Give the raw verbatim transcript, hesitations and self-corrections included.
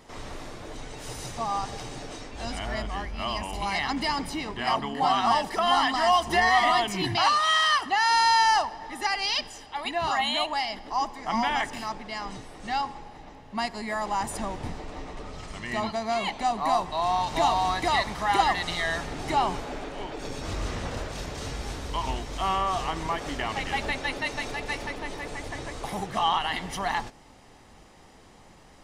Fuck. Those Grim are eating us alive. I'm down two. Down to one. Oh god, you're all dead! One teammate. Ah! No! Is that it? Are we no, praying? No way. All three I'm all back. of us cannot be down. No. Michael, you're our last hope. I mean, go, go, go, go, go. Oh, oh, go, oh, it's go, getting crowded go, in here. Go. Uh-oh. Uh, I might be down again. Oh god, I am trapped.